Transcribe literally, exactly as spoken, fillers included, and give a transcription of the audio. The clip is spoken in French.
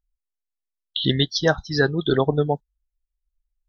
Les métiers artisanaux de l'ornementerie.